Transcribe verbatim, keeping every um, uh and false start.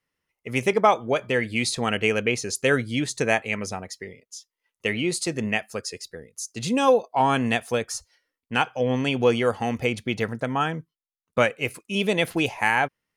If you think about what they're used to on a daily basis, they're used to that Amazon experience. They're used to the Netflix experience. Did you know on Netflix, not only will your homepage be different than mine, but if even if we have